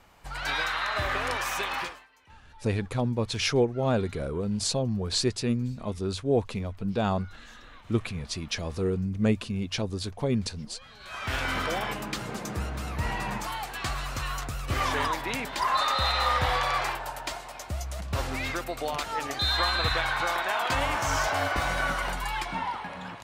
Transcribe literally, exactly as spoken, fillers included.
They had come but a short while ago, and some were sitting, others walking up and down, looking at each other and making each other's acquaintance. Sailing deep. Of the triple block in front of the back row. Now